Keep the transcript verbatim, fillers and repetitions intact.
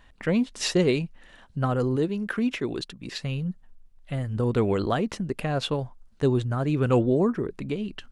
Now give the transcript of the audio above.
Strange to say, not a living creature was to be seen, and though there were lights in the castle, there was not even a warder at the gate.